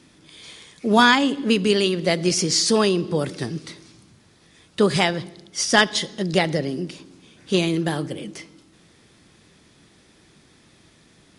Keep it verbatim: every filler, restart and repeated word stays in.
Why we believe that this is so important to have such a gathering here in Belgrade?